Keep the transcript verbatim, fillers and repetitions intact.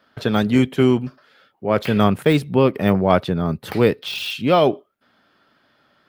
watching on YouTube, watching on Facebook, and watching on Twitch. Yo.